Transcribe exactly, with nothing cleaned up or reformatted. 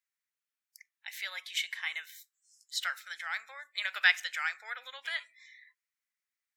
I feel like you should kind of start from the drawing board, you know, go back to the drawing board a little bit.